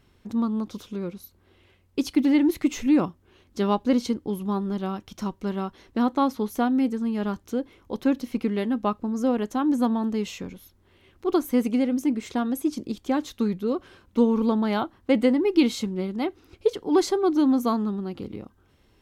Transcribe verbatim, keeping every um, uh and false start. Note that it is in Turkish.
Dumanına tutuluyoruz. İçgüdülerimiz küçülüyor. Cevaplar için uzmanlara, kitaplara ve hatta sosyal medyanın yarattığı otorite figürlerine bakmamızı öğreten bir zamanda yaşıyoruz. Bu da sezgilerimizin güçlenmesi için ihtiyaç duyduğu doğrulamaya ve deneme girişimlerine hiç ulaşamadığımız anlamına geliyor.